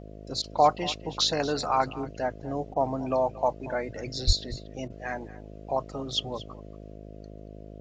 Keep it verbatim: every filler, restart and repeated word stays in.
The Scottish booksellers argued that no common law copyright existed in an author's work.